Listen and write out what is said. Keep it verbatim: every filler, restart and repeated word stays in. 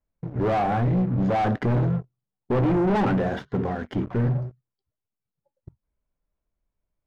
Rye, vodka, what do you want? Asked the barkeeper.